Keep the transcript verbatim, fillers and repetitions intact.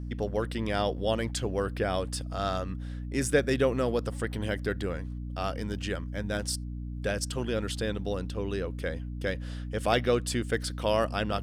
people working out, wanting to work out, um, is that they don't know what the freaking heck they're doing uh, in the gym. And that's that's totally understandable and totally okay. Okay. If I go to fix a car, I'm not